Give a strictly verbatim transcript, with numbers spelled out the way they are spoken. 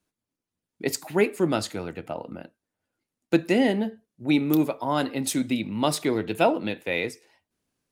It's great for muscular development. But then we move on into the muscular development phase,